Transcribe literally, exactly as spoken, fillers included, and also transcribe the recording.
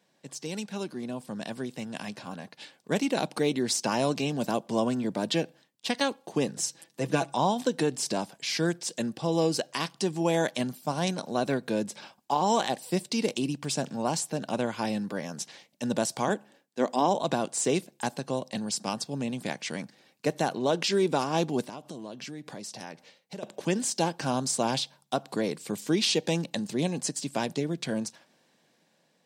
It's Danny Pellegrino from Everything Iconic. Ready to upgrade your style game without blowing your budget? Check out Quince. They've got all the good stuff, shirts and polos, activewear, and fine leather goods, all at fifty to eighty percent less than other high-end brands. And the best part? They're all about safe, ethical, and responsible manufacturing. Get that luxury vibe without the luxury price tag. Hit up quince.com slash upgrade for free shipping and three sixty-five day returns.